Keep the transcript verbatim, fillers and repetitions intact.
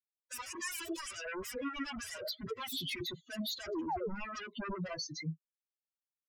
There is now a narrow, regular route for the Institute of French Studies at New York University.